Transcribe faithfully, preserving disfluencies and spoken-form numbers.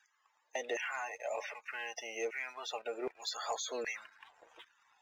At the height of popularity, every member of the group was a household name.